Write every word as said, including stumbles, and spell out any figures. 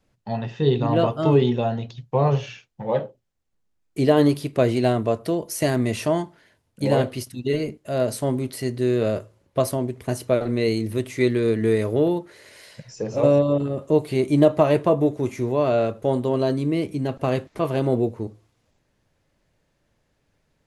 En effet, il a un Il a bateau et un, il a un équipage. Ouais, il a un équipage, il a un bateau, c'est un méchant, il a un ouais, pistolet. Euh, son but, c'est de, euh, pas son but principal, mais il veut tuer le, le héros. c'est ça. Euh, ok, il n'apparaît pas beaucoup, tu vois. Euh, pendant l'animé, il n'apparaît pas vraiment beaucoup.